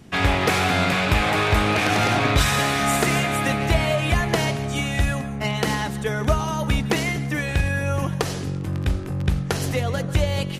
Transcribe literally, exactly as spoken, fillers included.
Still a dick.